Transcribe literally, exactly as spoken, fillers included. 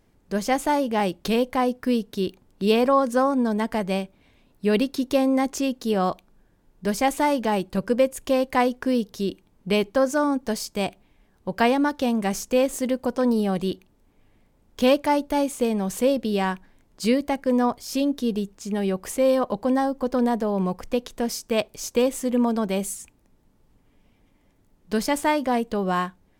土砂災害警戒区域イエローゾーンの中で、より危険な地域を土砂災害特別警戒区域レッドゾーンとして岡山県が指定することにより、警戒体制の整備や住宅の新規立地の抑制を行うことなどを目的として指定するものです。土砂災害とは、